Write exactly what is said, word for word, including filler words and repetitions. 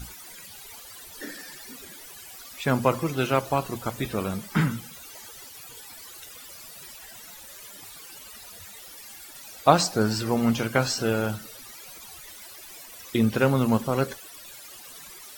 Și am parcurs deja patru capitole. Astăzi vom încerca să intrăm în următoarele